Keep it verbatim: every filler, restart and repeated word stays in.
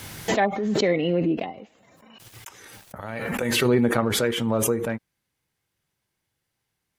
start this journey with you guys. All right. Thanks for leading the conversation, Leslie. Thanks.